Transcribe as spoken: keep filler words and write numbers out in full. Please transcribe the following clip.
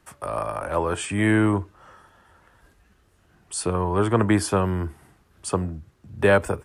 uh, L S U. So there's going to be some some depth at